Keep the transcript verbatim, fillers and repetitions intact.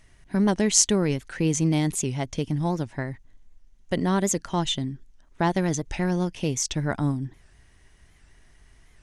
Her mother's story of crazy Nancy had taken hold of her, but not as a caution, rather as a parallel case to her own.